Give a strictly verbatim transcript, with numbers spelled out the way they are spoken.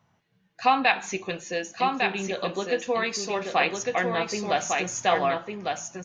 Combat sequences, combat including sequences, the obligatory sword fights, are nothing less than stellar.